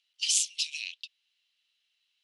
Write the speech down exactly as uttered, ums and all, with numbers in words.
Listen to that.